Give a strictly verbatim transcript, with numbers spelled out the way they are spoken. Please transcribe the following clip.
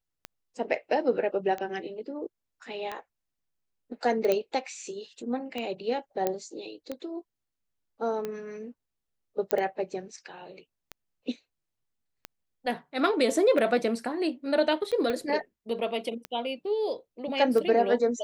sampai eh, beberapa belakangan ini tuh kayak bukan dry text sih, cuman kayak dia balesnya itu tuh um, beberapa jam sekali. Nah, emang biasanya berapa jam sekali? Menurut aku sih balas nah, beberapa jam sekali itu lumayan bukan sering beberapa loh. jam